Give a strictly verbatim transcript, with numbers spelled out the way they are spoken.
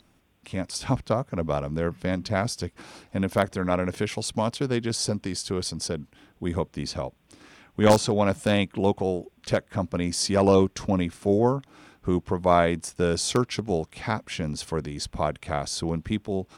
can't stop talking about them. They're fantastic. And in fact, they're not an official sponsor. They just sent these to us and said, we hope these help. We also want to thank local tech company Cielo twenty-four, who provides the searchable captions for these podcasts. So when people